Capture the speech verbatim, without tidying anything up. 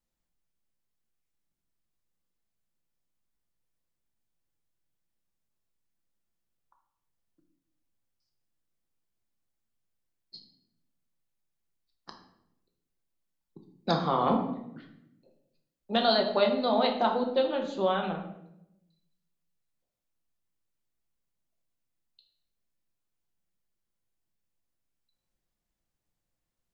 Ajá. Bueno, después no, está justo en el Suama.